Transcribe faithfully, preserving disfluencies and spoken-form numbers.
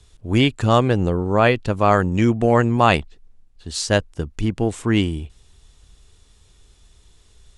We come in the right of our newborn might to set the people free.